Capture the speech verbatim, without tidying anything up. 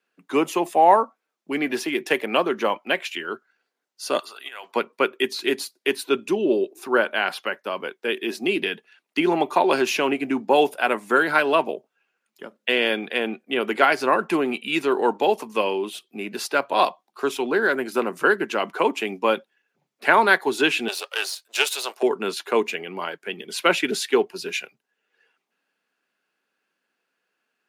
good so far. We need to see it take another jump next year. So, you know, but but it's it's it's the dual threat aspect of it that is needed. Dylan McCullough has shown he can do both at a very high level. Yep. And and you know, the guys that aren't doing either or both of those need to step up. Chris O'Leary, I think, has done a very good job coaching, but talent acquisition is is just as important as coaching, in my opinion, especially at a skill position.